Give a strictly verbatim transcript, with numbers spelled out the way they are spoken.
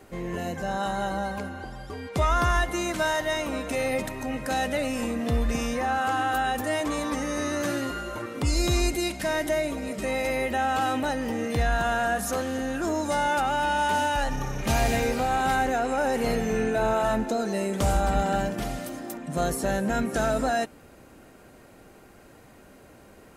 பாதி வரை கேட்கும் கதை முடியாத நீதி கதை தேடாமல் யார் சொல்லுவார்? அலைவார் அவர் எல்லாம் தொலைவார், வசனம் தவறு.